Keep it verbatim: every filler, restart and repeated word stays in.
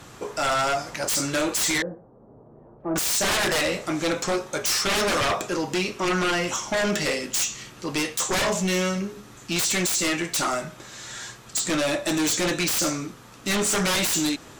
uh, got some notes here. On Saturday, I'm going to put a trailer up. It'll be on my homepage. It'll be at twelve noon Eastern Standard Time. It's gonna, and there's going to be some information that